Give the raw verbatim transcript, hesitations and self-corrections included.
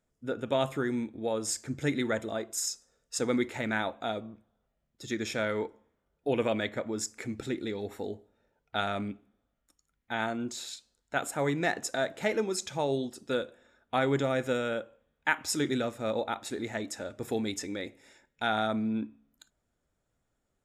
the, the bathroom was completely red lights. So when we came out um, to do the show, all of our makeup was completely awful. Um, and that's how we met. Uh, Caitlin was told that I would either absolutely love her or absolutely hate her before meeting me. Um,